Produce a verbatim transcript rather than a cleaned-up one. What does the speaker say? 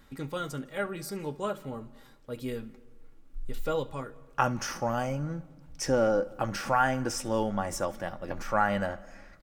You can find us on every single platform. Like you, you fell apart. I'm trying to. I'm trying to slow myself down. Like I'm trying to